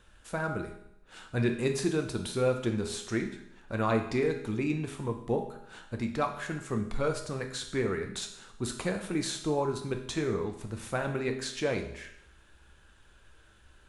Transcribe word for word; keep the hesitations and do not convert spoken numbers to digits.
Family, and an incident observed in the street, an idea gleaned from a book, a deduction from personal experience, was carefully stored as material for the family exchange.